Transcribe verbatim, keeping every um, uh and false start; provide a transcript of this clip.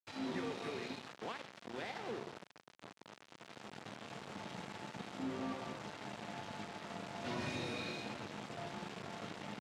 You're doing quite well.